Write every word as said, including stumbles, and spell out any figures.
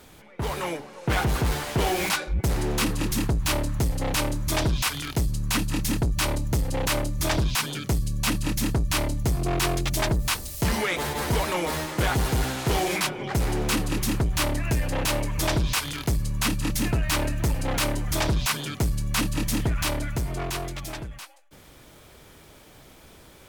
Got no backbone. You ain't got no backbone.